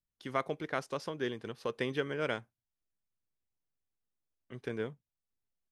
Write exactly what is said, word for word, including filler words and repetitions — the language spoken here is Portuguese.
que vá complicar a situação dele, entendeu? Só tende a melhorar, entendeu?